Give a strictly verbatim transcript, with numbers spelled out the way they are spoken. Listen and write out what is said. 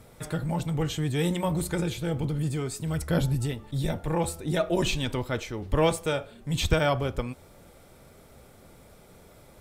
как можно больше видео. Я не могу сказать, что я буду видео снимать каждый день. Я просто, я очень этого хочу. Просто мечтаю об этом.